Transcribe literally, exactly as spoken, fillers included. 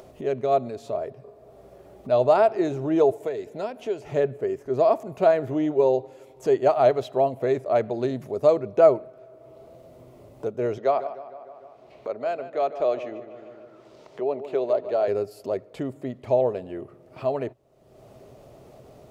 He had God on his side. Now that is real faith, not just head faith, because oftentimes we will say, yeah, I have a strong faith. I believe without a doubt that there's God. But a man of God tells you, go and kill that guy that's like two feet taller than you. How many